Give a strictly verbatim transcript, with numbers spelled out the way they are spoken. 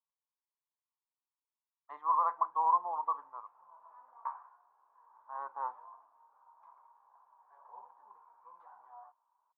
Mecbur bırakmak doğru mu onu da bilmiyorum. Evet evet.